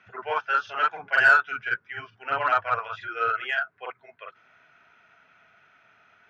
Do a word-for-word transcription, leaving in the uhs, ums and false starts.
propostes són acompanyades d'objectius que una bona part de la ciutadania pot compartir.